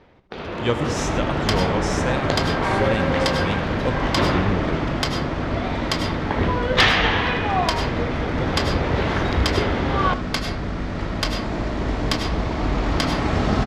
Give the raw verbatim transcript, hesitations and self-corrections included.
Jag visste att jag var säker så länge som jag inte öppnade munnen.